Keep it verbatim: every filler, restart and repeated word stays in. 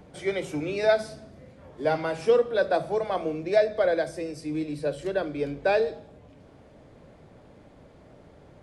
Naciones Unidas, la mayor plataforma mundial para la sensibilización ambiental